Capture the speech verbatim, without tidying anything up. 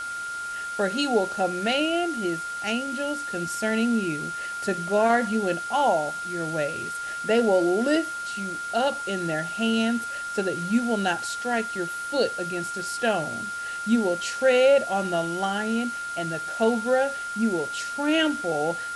For he will command his angels concerning you to guard you in all your ways. They will lift you up in their hands so that you will not strike your foot against a stone. You will tread on the lion and the cobra. You will trample